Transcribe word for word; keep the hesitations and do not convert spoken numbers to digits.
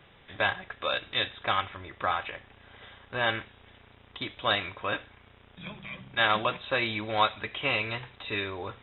back, but it's gone from your project. Then keep playing the clip. Now let's say you want the king to